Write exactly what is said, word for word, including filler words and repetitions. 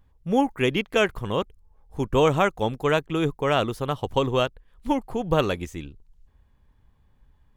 মোৰ ক্ৰেডিট কাৰ্ডখনত সুতৰ হাৰ কম কৰাক লৈ কৰা আলোচনা সফল হোৱাত মোৰ খুব ভাল লাগিছিল।